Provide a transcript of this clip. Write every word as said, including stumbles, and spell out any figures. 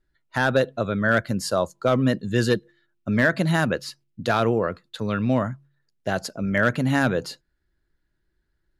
habit of American self-government. Visit american habits dot org to learn more. That's American Habits